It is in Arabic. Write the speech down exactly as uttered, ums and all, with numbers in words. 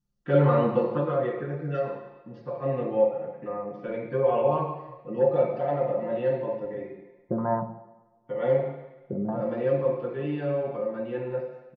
اتكلم عن البلطجة، هي كده كده مستوحاة من الواقع، احنا مش هننكره على بعض. الواقع بتاعنا بقى مليان بلطجية. تمام. تمام. تمام. بقى مليان بلطجية وبقى مليان ناس